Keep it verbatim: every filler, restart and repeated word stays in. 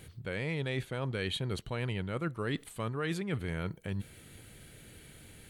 the A and A Foundation is planning another great fundraising event, and